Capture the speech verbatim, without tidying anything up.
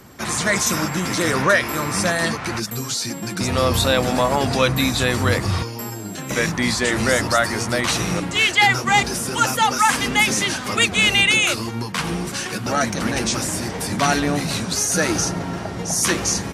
Jason with D J Wreck, you know what I'm saying? You know what I'm saying, with my homeboy D J Wreck. That D J Wreck, Rockets Nation. D J Wreck, what's up, Rockets Nation? We getting it in. Rockets Nation, volume six. Six.